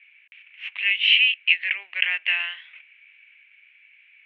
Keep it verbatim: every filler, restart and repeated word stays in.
Включи игру города.